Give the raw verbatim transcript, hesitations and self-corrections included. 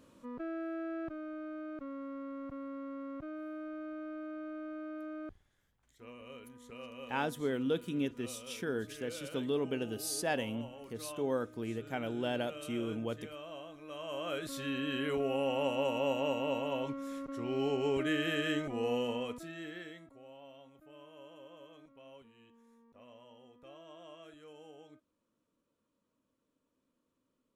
As we're looking at this church, that's just a little bit of the setting historically that kind of led up to and what the